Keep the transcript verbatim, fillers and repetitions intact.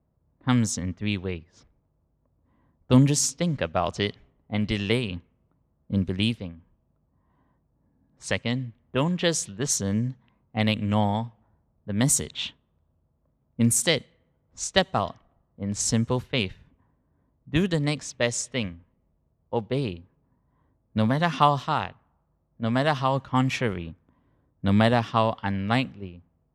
comes in three ways. Don't just think about it and delay in believing. Second, don't just listen and ignore the message. Instead, step out in simple faith. Do the next best thing. Obey. No matter how hard, no matter how contrary, no matter how unlikely